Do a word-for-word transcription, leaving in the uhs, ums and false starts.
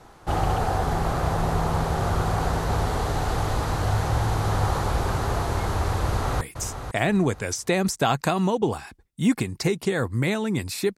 And with the Stamps dot com mobile app, you can take care of mailing and shipping